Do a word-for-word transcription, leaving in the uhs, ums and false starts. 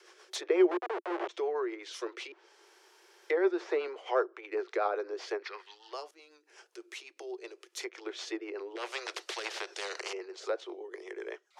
Today we're hearing stories from people who share the same heartbeat as God in the sense of loving the people in a particular city and loving the place that they're in. And so that's what we're going to hear today.